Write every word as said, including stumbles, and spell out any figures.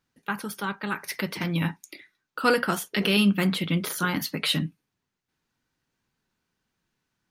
Battlestar Galactica tenure, Colicos again ventured into science fiction.